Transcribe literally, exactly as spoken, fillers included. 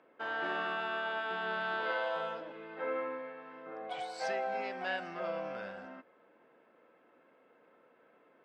Tu sais, même homme